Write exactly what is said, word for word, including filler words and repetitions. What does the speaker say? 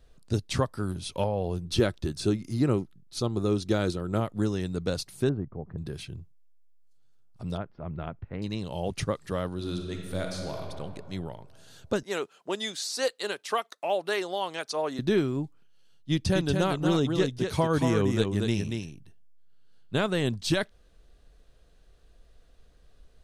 the truckers all injected. So, you know, some of those guys are not really in the best physical condition. I'm not I'm not painting all truck drivers as big fat slobs, don't get me wrong. But, you know, when you sit in a truck all day long, that's all you do, you tend, you to, tend not to not really, really get, get the cardio, the cardio that, you, that need. you need. Now they inject